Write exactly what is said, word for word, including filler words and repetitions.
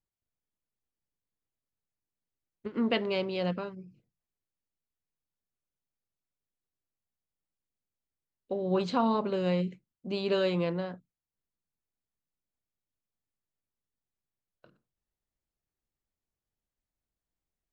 อืมอืมเป็นไงมีอะไรบ้างโอ้ยชอบเลยดีเลยอย่างนั้นน่ะ